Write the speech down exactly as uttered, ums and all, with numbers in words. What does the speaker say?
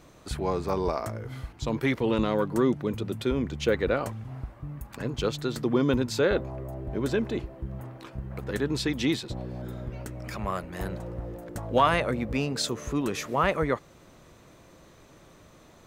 was alive. Some people in our group went to the tomb to check it out. And just as the women had said, it was empty. But they didn't see Jesus. Come on, man. Why are you being so foolish? Why are your